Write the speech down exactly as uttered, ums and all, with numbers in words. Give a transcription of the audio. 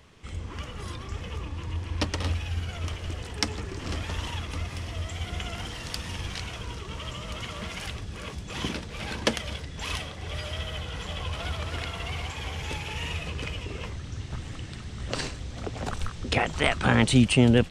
Got that pine tree trimmed up.